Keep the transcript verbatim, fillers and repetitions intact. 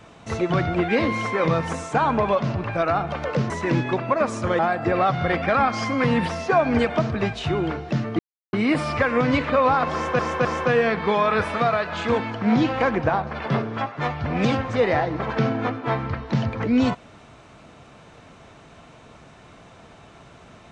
Сегодня весело с самого утра. Сынку про свои дела прекрасные, все мне по плечу. И скажу, не хвастая, горы сворачу. Никогда не теряй, не